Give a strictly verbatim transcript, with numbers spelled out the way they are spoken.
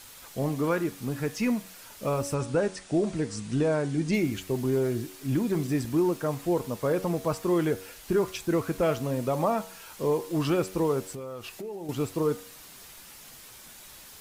Он говорит, мы хотим э, создать комплекс для людей, чтобы людям здесь было комфортно. Поэтому построили трех-четырехэтажные дома, э, уже строится школа, уже строят